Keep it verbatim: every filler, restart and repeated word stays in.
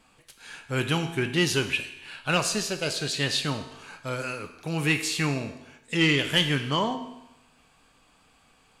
euh, donc euh, des objets. Alors c'est cette association euh, convection et rayonnement